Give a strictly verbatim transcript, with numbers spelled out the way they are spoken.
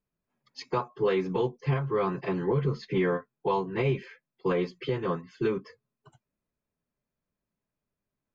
Scott plays both tambron and rotosphere, while Naiff plays piano and flute.